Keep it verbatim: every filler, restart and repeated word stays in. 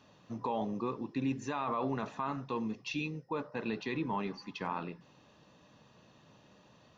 Hong Kong utilizzava una Phantom cinque per le cerimonie ufficiali.